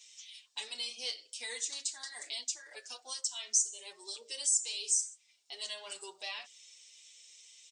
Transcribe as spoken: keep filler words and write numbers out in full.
I'm going to hit carriage return or enter a couple of times so that I have a little bit of space, and then I want to go back.